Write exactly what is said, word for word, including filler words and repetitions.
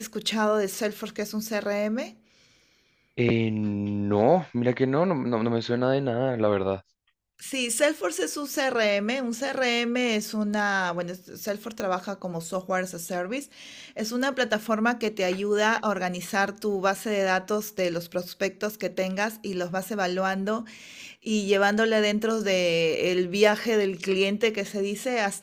¿Escuchado de Salesforce, que es un C R M? Eh, no, mira que no, no, no, no me suena de nada, la verdad. Sí, Salesforce es un C R M. Un C R M es una, bueno, es- Salesforce trabaja como software as a service. Es una plataforma que te ayuda a organizar tu base de datos de los prospectos que tengas y los vas evaluando y llevándole dentro del viaje del cliente que se dice